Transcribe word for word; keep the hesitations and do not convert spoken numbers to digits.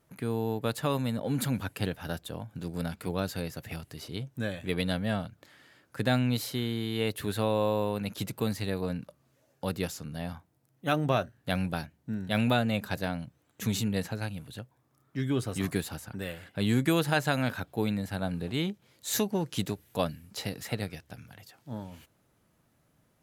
학교가 처음에는 엄청 박해를 받았죠. 누구나 교과서에서 배웠듯이. 네. 왜냐하면 그 당시에 조선의 기득권 세력은 어디였었나요? 양반. 양반. 음. 양반의 가장 중심된 사상이 뭐죠? 유교 사상. 유교 사상. 네. 유교 사상을 갖고 있는 사람들이 수구 기득권 세력이었단 말이죠. 어.